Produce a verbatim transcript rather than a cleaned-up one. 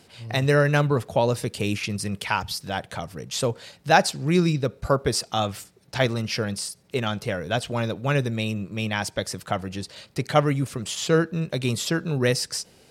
Mm. And there are a number of qualifications and caps to that coverage. So that's really the purpose of title insurance in Ontario. That's one of the one of the main main aspects of coverage is to cover you from certain against certain risks